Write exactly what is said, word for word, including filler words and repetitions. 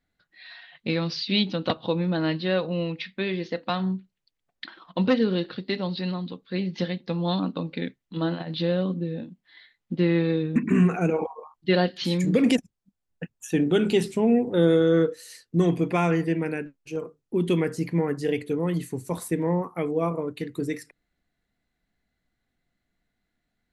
Et ensuite, on t'a promu manager ou tu peux, je sais pas, on peut te recruter dans une entreprise directement en tant que manager de, de, Alors, de la c'est une team. bonne question. C'est une bonne question. Euh, non, on ne peut pas arriver manager automatiquement et directement. Il faut forcément avoir euh, quelques expériences